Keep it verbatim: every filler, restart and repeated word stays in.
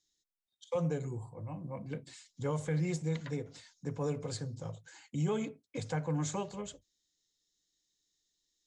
Son de lujo, ¿no? Yo feliz de, de, de poder presentar. Y hoy está con nosotros